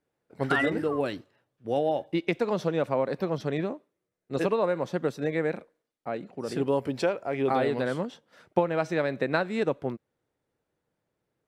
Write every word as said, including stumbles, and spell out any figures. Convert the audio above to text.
Jalando guay. Wow. ¿Y esto con sonido, a favor? ¿Esto con sonido? Nosotros eh. lo vemos, ¿eh? Pero se tiene que ver ahí, juraría. Si lo podemos pinchar, aquí lo tenemos. Ahí lo tenemos. Pone básicamente nadie, dos puntos.